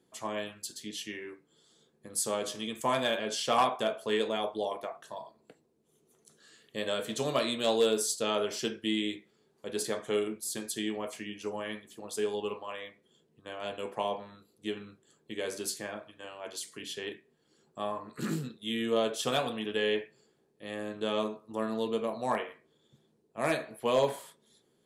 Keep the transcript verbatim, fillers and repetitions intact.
trying to teach you and such. And you can find that at shop dot play it loud blog dot com. And uh, if you join my email list, uh, there should be a discount code sent to you after you join. If you want to save a little bit of money, you know, I have no problem giving you guys a discount. You know, I just appreciate um, you uh, chilling out with me today and uh, learning a little bit about Marty. All right, well,